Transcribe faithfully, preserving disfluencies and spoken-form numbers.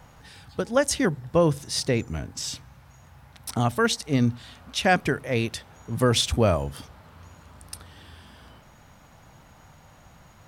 But let's hear both statements. Uh, first, in chapter eight, verse twelve.